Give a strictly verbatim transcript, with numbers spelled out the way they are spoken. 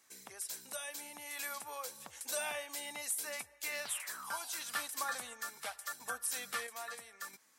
Дай мне любовь, дай мне секс. Хочешь быть Мальвинка, будь себе Мальвинка.